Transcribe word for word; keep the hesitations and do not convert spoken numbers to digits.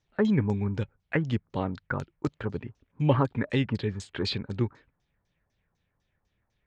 ꯑꯩꯅ ꯃꯉꯣꯟꯗ ꯑꯩꯒꯤ ꯄꯥꯟ ꯀꯥꯔꯗ ꯎꯠꯇ꯭ꯔꯕꯗꯤ ꯃꯍꯥꯛꯅ ꯑꯩꯒꯤ ꯔꯦꯖꯤꯁꯇ꯭ꯔꯦꯁꯟ ꯑꯗꯨ